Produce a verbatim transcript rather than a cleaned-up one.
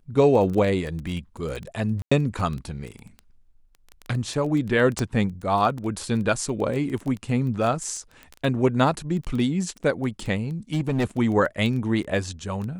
Go away and be good, and then come to me. And shall we dare to think God would send us away if we came thus, and would not be pleased that we came, even if we were angry as Jonah?